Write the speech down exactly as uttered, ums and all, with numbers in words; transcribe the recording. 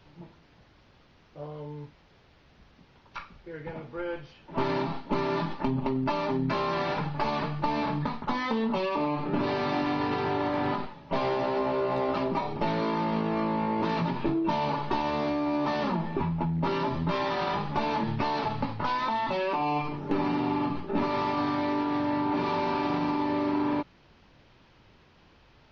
Um, here again, the bridge.